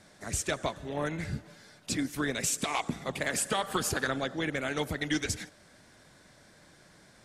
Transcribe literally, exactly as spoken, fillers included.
I step up, one, two, three, and I stop. Okay, I stop for a second. I'm like, wait a minute, I don't know if I can do this.